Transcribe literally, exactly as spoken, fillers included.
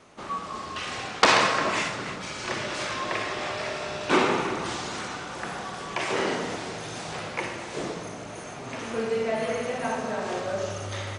Proje kalian ini kamu nggak lulus.